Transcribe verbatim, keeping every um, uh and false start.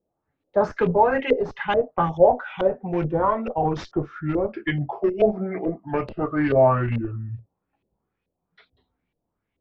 Das Gebäude ist halb barock, halb modern ausgeführt in Kurven und Materialien.